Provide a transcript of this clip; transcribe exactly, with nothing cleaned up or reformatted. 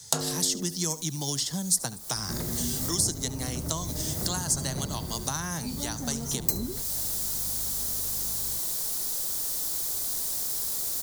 touch with your emotions ต่างๆรู้สึกยังไงต้องกล้าแสดงมันออกมาบ้างอย่าไปเก็บ